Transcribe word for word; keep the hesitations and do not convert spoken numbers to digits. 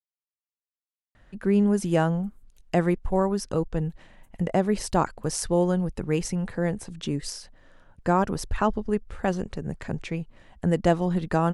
Green was young, every pore was open, and every stalk was swollen with the racing currents of juice. God was palpably present in the country, and the devil had gone